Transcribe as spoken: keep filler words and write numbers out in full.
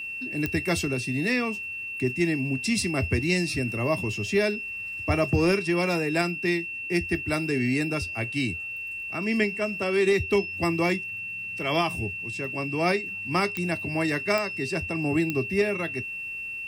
en este caso las Irineos, que tienen muchísima experiencia en trabajo social, para poder llevar adelante este plan de viviendas aquí. A mí me encanta ver esto cuando hay trabajo, o sea, cuando hay máquinas como hay acá, que ya están moviendo tierra, que